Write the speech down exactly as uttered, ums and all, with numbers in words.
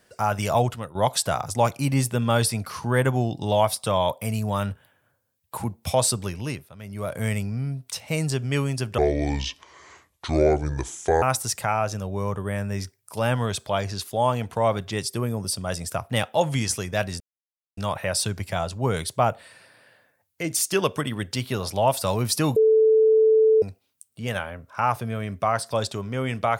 are the ultimate rock stars. Like, it is the most incredible lifestyle anyone could possibly live. I mean, you are earning tens of millions of dollars, driving the fastest cars in the world around these glamorous places, flying in private jets, doing all this amazing stuff. Now, obviously, that is not how supercars works, but it's still a pretty ridiculous lifestyle. We've still, you know, half a million bucks, close to a million bucks